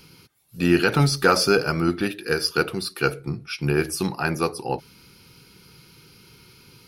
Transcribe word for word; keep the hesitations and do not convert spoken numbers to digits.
Die Rettungsgasse ermöglicht es Rettungskräften, schnell zum Einsatzort